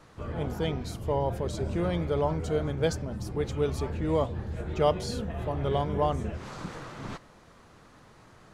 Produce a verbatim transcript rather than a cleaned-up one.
in things for, for securing the long-term investments, which will secure jobs from the long run.